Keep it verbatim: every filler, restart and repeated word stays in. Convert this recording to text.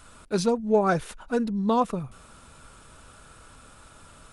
as a wife and mother.